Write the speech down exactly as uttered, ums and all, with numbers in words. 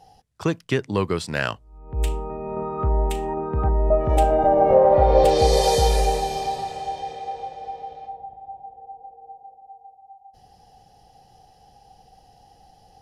Click Get Logos Now.